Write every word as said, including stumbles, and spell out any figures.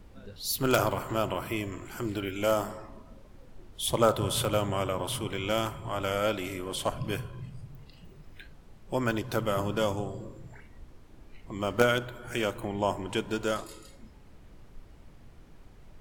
بسم الله الرحمن الرحيم. الحمد لله والصلاة والسلام على رسول الله وعلى آله وصحبه ومن اتبع هداه. أما بعد، حياكم الله مجددا.